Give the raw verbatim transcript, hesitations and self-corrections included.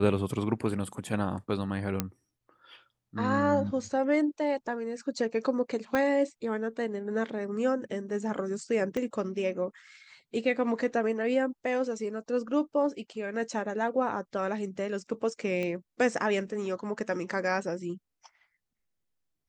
De los otros grupos sí no escuché nada, pues no me dijeron. Ah, Mm, justamente también escuché que como que el jueves iban a tener una reunión en desarrollo estudiantil con Diego y que como que también habían peos así en otros grupos y que iban a echar al agua a toda la gente de los grupos que pues habían tenido como que también cagadas así.